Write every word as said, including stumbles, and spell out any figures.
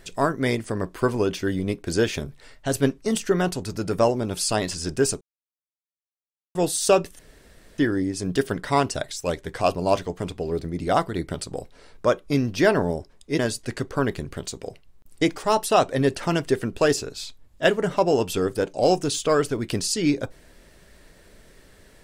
which aren't made from a privileged or unique position, has been instrumental to the development of science as a discipline. Several sub-theories in different contexts, like the cosmological principle or the mediocrity principle, but in general, it is the Copernican principle. It crops up in a ton of different places. Edwin Hubble observed that all of the stars that we can see